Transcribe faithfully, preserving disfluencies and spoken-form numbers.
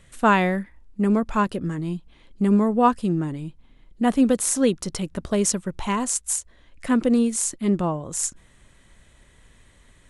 Fire, no more pocket money, no more walking money, nothing but sleep to take the place of repasts, companies, and balls.